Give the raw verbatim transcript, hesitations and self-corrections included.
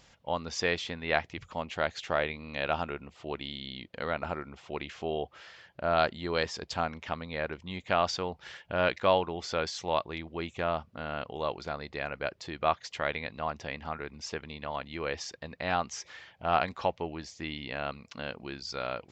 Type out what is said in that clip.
on the session. The active contracts trading at one hundred forty, around one hundred forty-four uh, U S a ton coming out of Newcastle. Uh, gold also slightly weaker, uh, although it was only down about two bucks, trading at nineteen seventy-nine U S an ounce. Uh, and copper was the um, uh, was uh,